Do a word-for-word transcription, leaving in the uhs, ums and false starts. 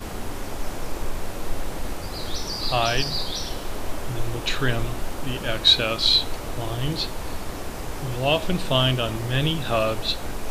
hide, and then we'll trim the excess lines. You'll often find on many hubs